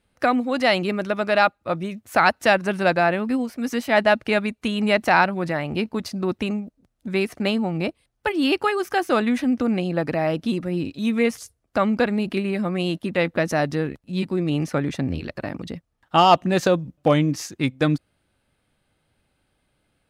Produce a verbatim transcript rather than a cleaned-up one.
कम हो जाएंगे। मतलब अगर आप अभी सात चार्जर लगा रहे होगे उसमें से शायद आपके अभी तीन या चार हो जाएंगे, कुछ दो तीन वेस्ट नहीं होंगे। पर ये कोई उसका सॉल्यूशन तो नहीं लग रहा है कि भाई ई वेस्ट कम करने के लिए हमें एक ही टाइप का चार्जर, ये कोई मेन सॉल्यूशन नहीं लग रहा है मुझे। हाँ, आपने सब पॉइंट्स एकदम